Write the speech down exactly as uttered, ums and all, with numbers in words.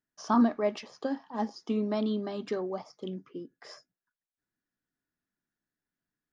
summit register, as do many major western peaks.